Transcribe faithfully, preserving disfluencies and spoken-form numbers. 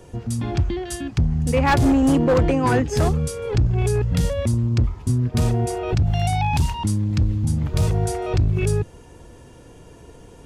They have mini boating also.